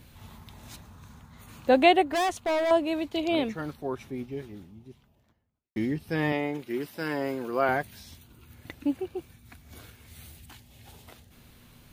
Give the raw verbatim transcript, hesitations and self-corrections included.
Go get a grass ball, I'll give it to him. I'm trying to force feed you. You, you just do your thing, do your thing, relax.